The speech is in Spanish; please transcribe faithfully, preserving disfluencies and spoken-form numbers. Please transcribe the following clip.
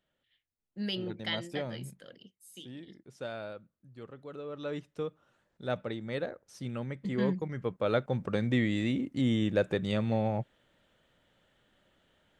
Me La encanta Toy animación, Story, sí, sí. o sea, yo recuerdo haberla visto la primera, si no me equivoco, Ujú. mi papá la compró en D V D y la teníamos